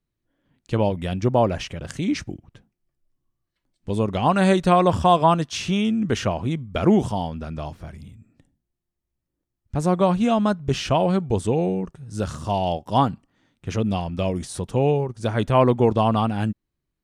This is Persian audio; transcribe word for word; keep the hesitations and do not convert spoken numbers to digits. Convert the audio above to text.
که با گنج و با لشکر خیش بود. بزرگان هیتال و خاقان چین به شاهی برو خواندند آفرین. پس آگاهی آمد به شاه بزرگ ز خاقان، که شد نامداری سترگ ز هیتال و گردانان.